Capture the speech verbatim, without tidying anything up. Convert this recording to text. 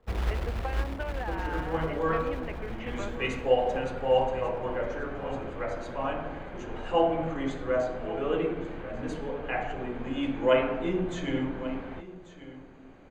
Estoy pagando la, el premium de Crunchyroll. Baseball, tennis ball to help work out trigger points of the thoracic spine, which will help increase thoracic mobility, and this will actually lead right into, right